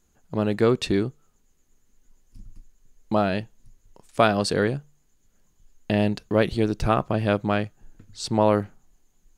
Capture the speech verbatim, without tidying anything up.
I'm going to go to my files area, and right here at the top I have my smaller